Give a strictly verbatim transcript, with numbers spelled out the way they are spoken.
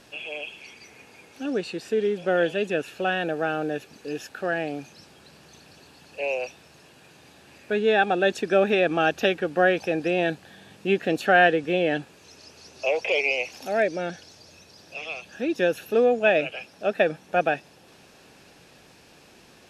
Mm-hmm. I wish you see these birds. They just flying around this, this crane. Mm. But yeah, I'm going to let you go ahead, Ma. Take a break, and then you can try it again. Okay, then. All right, Ma. Uh-huh. He just flew away. Bye-bye. Okay, bye-bye.